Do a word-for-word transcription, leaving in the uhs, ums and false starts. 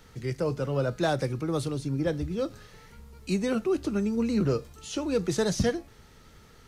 que el Estado te roba la plata, que el problema son los inmigrantes, que yo, y de los nuestros no hay ningún libro. Yo voy a empezar a hacer